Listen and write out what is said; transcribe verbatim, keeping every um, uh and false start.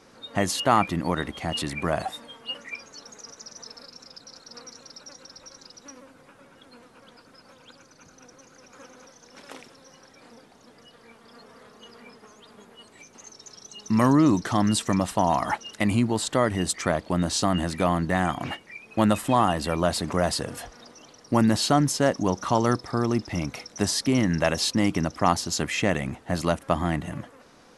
has stopped in order to catch his breath. Maru comes from afar, and he will start his trek when the sun has gone down, when the flies are less aggressive. When the sunset will color pearly pink the skin that a snake in the process of shedding has left behind him.